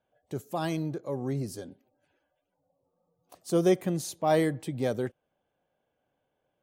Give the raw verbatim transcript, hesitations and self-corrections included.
to find a reason. So they conspired together